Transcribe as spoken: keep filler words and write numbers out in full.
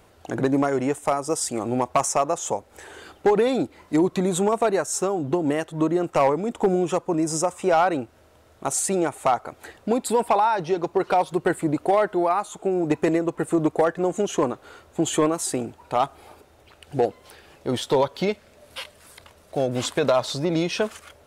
A grande maioria faz assim, ó, numa passada só. Porém, eu utilizo uma variação do método oriental. É muito comum os japoneses afiarem assim a faca. Muitos vão falar, ah, Diego, por causa do perfil de corte, o aço, com, dependendo do perfil do corte, não funciona. Funciona assim, tá? Bom, eu estou aqui com alguns pedaços de lixa